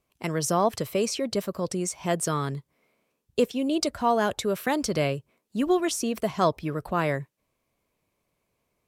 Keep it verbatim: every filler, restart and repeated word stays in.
and resolve to face your difficulties heads-on. If you need to call out to a friend today, you will receive the help you require.